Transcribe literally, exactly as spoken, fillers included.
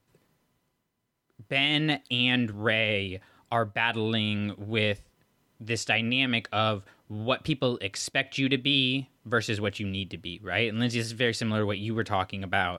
Ben and Ray are battling with this dynamic of what people expect you to be versus what you need to be, right? And Lindsay, this is very similar to what you were talking about